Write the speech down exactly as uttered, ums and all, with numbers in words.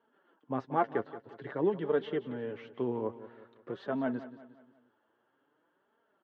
масс-маркет в трихологии врачебной, что профессиональный